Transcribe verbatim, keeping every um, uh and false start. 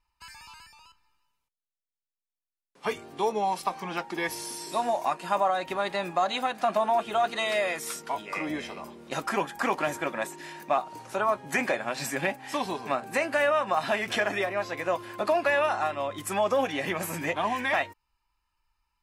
はい、どうもスタッフのジャックです。どうも秋葉原駅前店バディファイト担当のひろあきです。あ、黒勇者だ。いや、黒黒くないです、黒くないです。まあそれは前回の話ですよね。そうそうそう。まあ前回はまあああいうキャラでやりましたけど、まあ、今回はあのいつも通りやりますんで。なるほどね。はい。